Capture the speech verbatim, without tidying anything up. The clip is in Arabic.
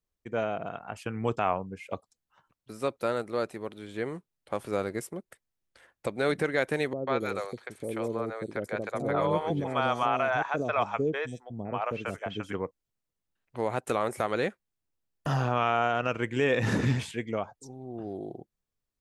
كده عشان متعة ومش اكتر. بالظبط، انا دلوقتي برضو الجيم تحافظ على جسمك. طب ناوي ترجع تاني بعد بعد لو لو تخف ان تخف ان شاء شاء الله، الله، ناوي ناوي ترجع ترجع تلعب تلعب حاجة هو ممكن مع, مع, مع مع حتى حتى لو لو حبيت حبيت ممكن ممكن ما ما اعرفش اعرفش ارجع ارجع في شادو برضه. هو حتى لو عملت العملية؟ آه، انا الرجلين مش رجل واحدة. اوه.